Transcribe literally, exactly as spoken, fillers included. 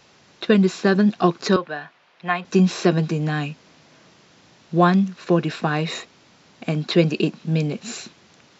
twenty-seventh October nineteen seventy-nine, one forty-five and twenty-eight minutes.